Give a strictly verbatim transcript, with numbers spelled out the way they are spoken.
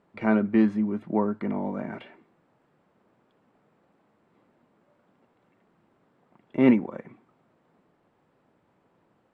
kind of busy with work and all that. Anyway,